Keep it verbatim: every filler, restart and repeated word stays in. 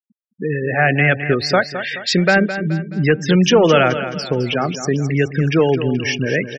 her ne yapıyorsak. Şimdi ben yatırımcı olarak soracağım, senin bir yatırımcı olduğunu düşünerek.